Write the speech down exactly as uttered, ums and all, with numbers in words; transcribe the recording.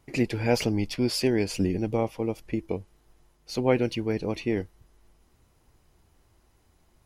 Likely to hassle me too seriously in a bar full of people, so why don't you wait out here?